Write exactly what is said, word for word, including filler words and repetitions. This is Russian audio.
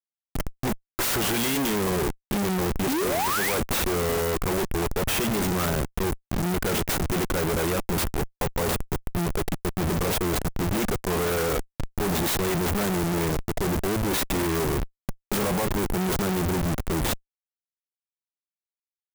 к сожалению, именно вызывать кого-то вообще не знаю, то, мне кажется, велика вероятность попасть на таких недобросовестных людей, которые, пользуясь своими знаниями в какой-либо области, зарабатывают на незнании других.